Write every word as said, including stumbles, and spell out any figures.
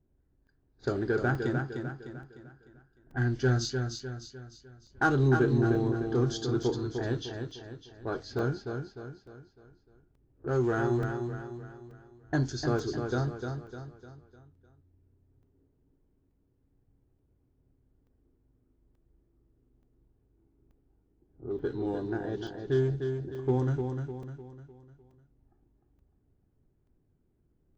So I'm going to go back in and just add a little bit more dodge to the bottom edge, like so. Go round, emphasize what you've done. A little bit more on that edge too, the corner.